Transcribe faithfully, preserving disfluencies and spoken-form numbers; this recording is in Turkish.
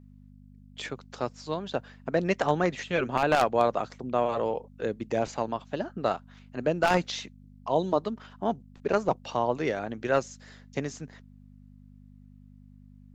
Çok tatsız olmuş da. Ya ben net almayı düşünüyorum. Hala bu arada aklımda var o e, bir ders almak falan da. Yani ben daha hiç almadım ama biraz da pahalı ya. Yani biraz senin